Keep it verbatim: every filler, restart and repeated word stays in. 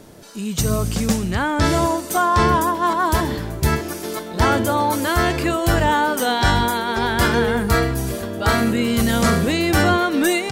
I giochi un anno fa, la donna che ora va, bambina